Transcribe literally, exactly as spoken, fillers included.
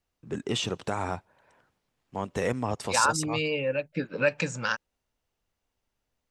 بالقشر بتاعها. ما هو انت يا اما يا هتفصصها. عمي ركز ركز معايا.